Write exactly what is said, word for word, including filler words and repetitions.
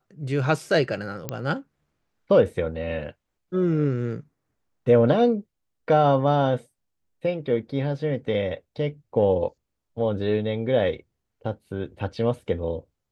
じゅうはっさいからなのかな。そうですよね。うんうん。でもなんかまあ、選挙行き始めて結構もうじゅうねんぐらい経つ、経ちますけど、